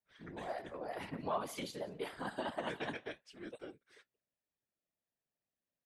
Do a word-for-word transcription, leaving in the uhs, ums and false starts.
Ouais, ouais, moi aussi je l'aime bien. Tu m'étonnes.